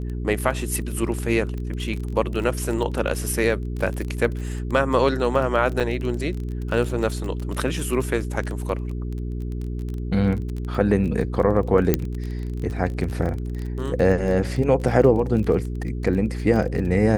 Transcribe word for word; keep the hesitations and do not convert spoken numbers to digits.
ما ينفعش تسيب الظروف هي اللي تمشيك. برضو نفس النقطة الأساسية بتاعت الكتاب، مهما قلنا ومهما قعدنا نعيد ونزيد هنوصل لنفس النقطة، ما تخليش الظروف هي اللي تتحكم في قرارك. امم خلي إن قرارك هو اللي يتحكم فعلا. مم. آه في نقطة حلوة برضو انت قلت اتكلمت فيها، اللي هي